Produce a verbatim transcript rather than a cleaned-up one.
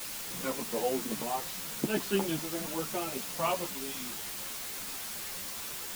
That was the holes in the box. Next thing that we're going to work on is probably